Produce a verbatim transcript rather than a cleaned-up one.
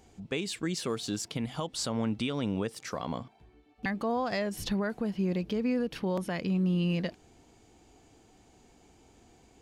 Base resources can help someone dealing with trauma. Our goal is to work with you to give you the tools that you need